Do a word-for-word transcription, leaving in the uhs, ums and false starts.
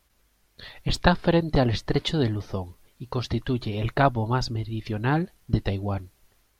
Está frente al estrecho de Luzón y constituye el cabo más meridional de Taiwán.